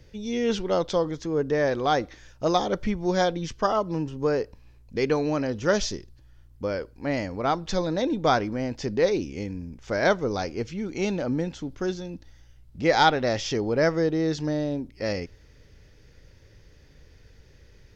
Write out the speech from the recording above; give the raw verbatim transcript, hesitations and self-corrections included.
years without talking to her dad. Like, a lot of people have these problems, but they don't want to address it. But, man, what I'm telling anybody, man, today and forever, like, if you in a mental prison, get out of that shit. Whatever it is, man, hey.